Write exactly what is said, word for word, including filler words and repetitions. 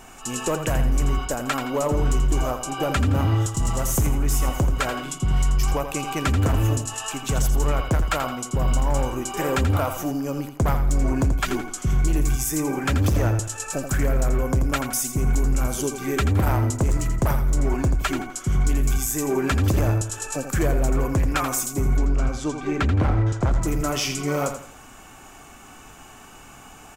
Nintoda nyemitana wao letora kudamina Mugasi ule si enfondali Tu crois qu'un le cafou Que diaspora taka me kwa ma retrait au cafou Miomi paku olimpio Mi le visé olympia Conclu à la lominam si bego nazo biye le cam Miomi paku olimpio Mi le visé olympia Conclu à la lominam si bego nazo biye le cam Apena junior